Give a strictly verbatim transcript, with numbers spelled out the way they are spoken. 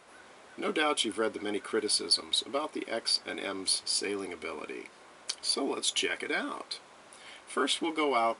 No doubt you've read the many criticisms about the X and M's sailing ability. So let's check it out. First we'll go out